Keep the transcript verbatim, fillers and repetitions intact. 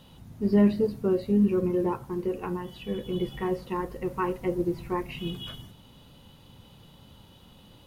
Xerxes pursues Romilda until a master in disguise starts a fight as a distraction.